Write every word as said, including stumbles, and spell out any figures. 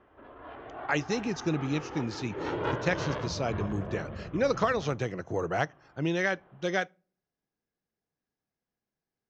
I think it's going to be interesting to see if the Texans decide to move down. You know, the Cardinals aren't taking a quarterback. I mean, they got they got